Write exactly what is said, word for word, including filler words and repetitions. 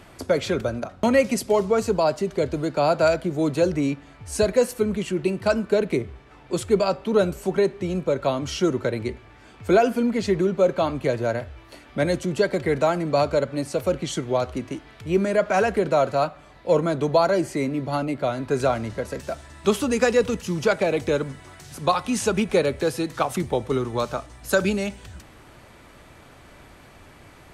Special बंदा। उन्होंने एक स्पॉट बॉय से बातचीत करते हुए कहा था कि वो जल्द ही सर्कस फिल्म की शूटिंग खत्म करके उसके बाद तुरंत फुकरे तीन पर काम शुरू करेंगे। फिलहाल फिल्म के शेड्यूल पर काम किया जा रहा है। मैंने चूचा का किरदार निभाकर अपने सफर की शुरुआत की थी। ये मेरा पहला किरदार था और मैं दोबारा इसे निभाने का इंतजार नहीं कर सकता। दोस्तों, देखा जाए तो चूचा कैरेक्टर बाकी सभी कैरेक्टर से काफी पॉपुलर हुआ था। सभी ने